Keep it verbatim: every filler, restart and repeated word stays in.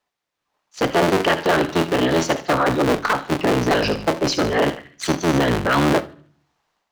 Cet indicateur équipe les récepteurs radiométriques à usage professionnel Citizen Band.